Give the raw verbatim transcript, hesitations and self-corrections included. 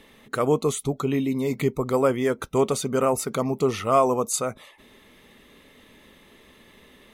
Кого-то стукали линейкой по голове, кто-то собирался кому-то жаловаться.